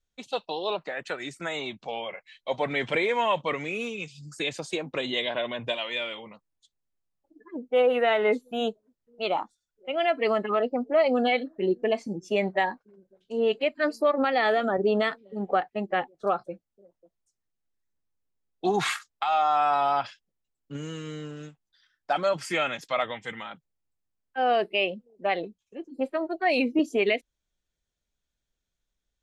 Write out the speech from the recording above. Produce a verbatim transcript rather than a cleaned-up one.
visto todo lo que ha hecho Disney por, o por mi primo o por mí, sí, eso siempre llega realmente a la vida de uno. Ok, dale, sí. Mira, tengo una pregunta. Por ejemplo, en una de las películas Cenicienta, eh, ¿qué transforma la hada madrina en, cua- en carruaje? Uf, ah, mm, dame opciones para confirmar. Ok, dale. Creo que sí está un poco difícil.